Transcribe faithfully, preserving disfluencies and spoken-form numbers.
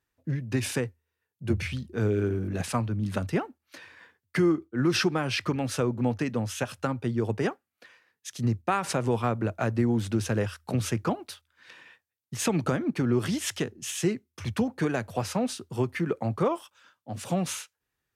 eu d'effet depuis euh, la fin deux mille vingt et un, que le chômage commence à augmenter dans certains pays européens, ce qui n'est pas favorable à des hausses de salaire conséquentes, il semble quand même que le risque, c'est plutôt que la croissance recule encore. En France,